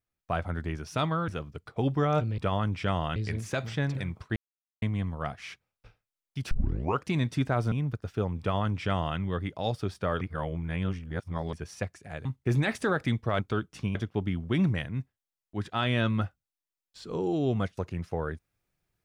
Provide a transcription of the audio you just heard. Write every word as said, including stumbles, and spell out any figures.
five hundred Days of Summer, of The Cobra, Amazing. Don John, Amazing. Inception, and Premium Rush. He worked in two thousand with the film Don John, where he also starred as a sex addict. His next directing project, thirteen, will be Wingmen, which I am so much looking forward